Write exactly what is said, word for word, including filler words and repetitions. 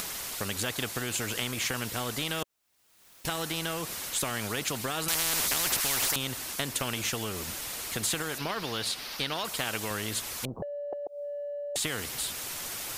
From executive producers Amy Sherman-Palladino, Palladino, starring Rachel Brosnahan, Alex Borstein, and Tony Shalhoub. Consider it marvelous in all categories, series.